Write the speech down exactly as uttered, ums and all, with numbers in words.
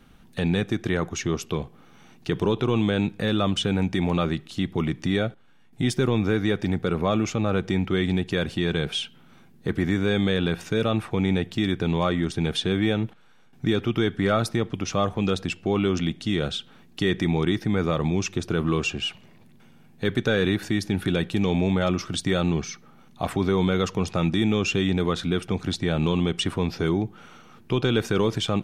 εν έτη τριακοσιοστό, και πρώτερον μεν έλαμψεν εν τη μοναδική πολιτεία, ύστερον δε δια την υπερβάλλουσαν αρετήν του έγινε και αρχιερεύς. Επειδή δε με ελευθέραν φωνήν εκήρυτεν ο Άγιος την ευσέβειαν, δια τούτου επιάστη από τους άρχοντας της πόλεως Λυκίας και ετιμωρήθη με δαρμούς και στρεβλώσεις. Έπειτα ερήφθη στην φυλακή νομού με άλλους χριστιανούς. Αφού δε ο Μέγας Κωνσταντίνος έγινε βασιλεύς των χριστιανών με ψήφον Θεού, τότε ελευθερώθησαν